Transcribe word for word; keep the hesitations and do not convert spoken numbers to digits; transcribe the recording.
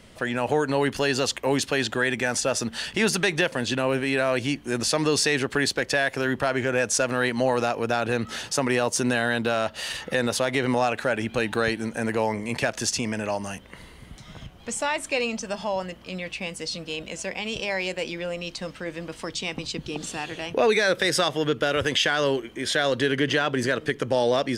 For, you know, Horton always plays us, always plays great against us, and he was the big difference. You know, you know, he some of those saves were pretty spectacular. We probably could have had seven or eight more without without him, somebody else in there, and uh, and so I give him a lot of credit. He played great in, in the goal and kept his team in it all night. Besides getting into the hole in, the, in your transition game, is there any area that you really need to improve in before championship game Saturday? Well, we got to face off a little bit better. I think Shiloh Shiloh did a good job, but he's got to pick the ball up. He's